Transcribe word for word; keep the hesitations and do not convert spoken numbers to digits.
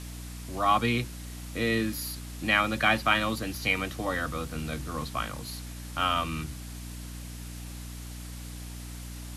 Robbie is now in the guys' finals, and Sam and Tori are both in the girls' finals. Um,